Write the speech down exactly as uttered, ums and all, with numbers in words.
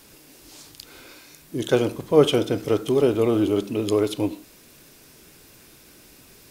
I kažem, po povećanoj temperaturi dolazi do, do recimo